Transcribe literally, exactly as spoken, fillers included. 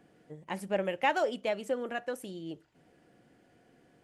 al supermercado y te aviso en un rato si,